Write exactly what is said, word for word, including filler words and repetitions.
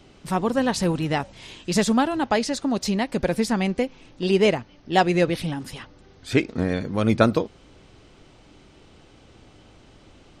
a favor de la seguridad y se sumaron a países como China, que precisamente lidera la videovigilancia. Sí, eh, bueno, y tanto.